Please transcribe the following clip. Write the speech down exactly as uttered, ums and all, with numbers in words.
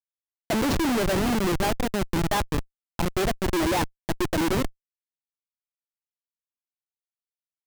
També solia venir amb nosaltres al comptable, el Pere Cornellà, a qui també